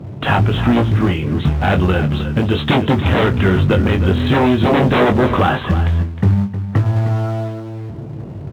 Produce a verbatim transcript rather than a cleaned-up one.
Tapestry of dreams, ad-libs, and distinctive characters that made this series an indelible classic.